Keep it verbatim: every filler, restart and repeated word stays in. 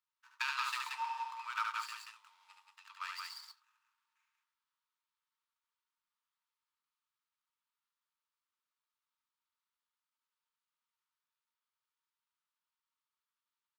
Pero no sé cómo, cómo era pues en tu, en tu país.